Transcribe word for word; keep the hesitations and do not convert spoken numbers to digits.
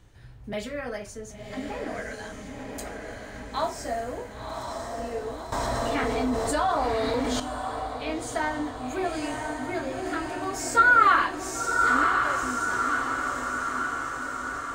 Measure your laces and then order them. Also, you can indulge in some really, really comfortable socks.